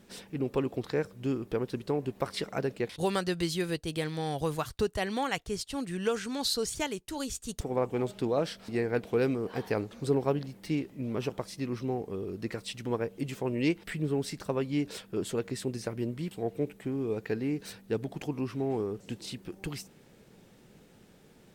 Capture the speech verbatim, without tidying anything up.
et non pas le contraire de permettre aux habitants de partir à Dunkerque. Romain de Bézieux veut également revoir totalement la question du logement social et touristique. Pour revoir la gouvernance de T O H, il y a un réel problème interne. Nous allons réhabiliter une majeure partie des logements euh, des quartiers du Bon-Marais et du Fort-Nulé. Puis nous allons aussi travailler euh, sur la question des Airbnb. On se rend compte qu'à Calais, il y a beaucoup trop de logements euh, de type touristique.